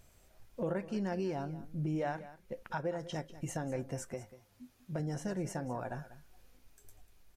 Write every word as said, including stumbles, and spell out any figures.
Horrekin agian, bihar aberatsak izan gaitezke, baina zer izango gara?